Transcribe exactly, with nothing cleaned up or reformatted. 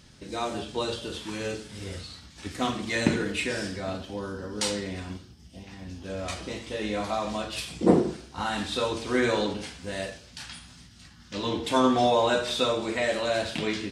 that God has blessed us with. Yes. To come together and sharing God's Word. I really am. And uh, I can't tell you how much I'm so thrilled that the little turmoil episode we had last week